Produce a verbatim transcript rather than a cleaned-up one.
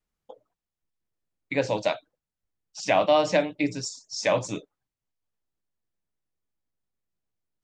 一个手掌，小到像一只小指。